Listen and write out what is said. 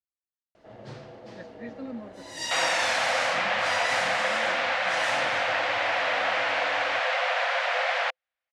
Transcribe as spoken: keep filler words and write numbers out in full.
Després de la mort de